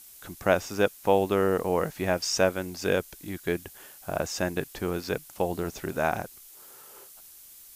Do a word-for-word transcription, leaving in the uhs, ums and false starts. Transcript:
compressed zip folder, or if you have seven zip, you could uh, send it to a zip folder through that.